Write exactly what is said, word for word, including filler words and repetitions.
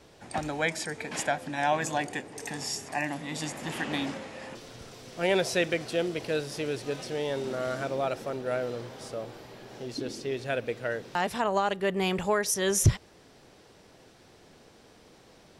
on the wake circuit and stuff, and I always liked it because, I don't know, it's just a different name. I'm going to say Big Jim because he was good to me and uh, had a lot of fun driving him, so he's just, he's had a big heart. I've had a lot of good named horses.